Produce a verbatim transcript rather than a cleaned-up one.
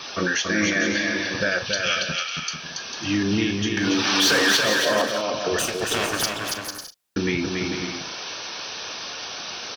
understand that uh, you need to set yourself up for success. To me,